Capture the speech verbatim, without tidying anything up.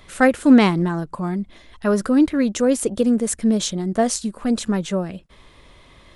Frightful man, Malicorne, I was going to rejoice at getting this commission, and thus you quench my joy.